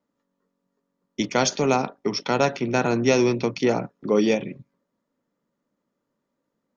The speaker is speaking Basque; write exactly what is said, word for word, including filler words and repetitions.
Ikastola euskarak indar handia duen tokia, Goierri.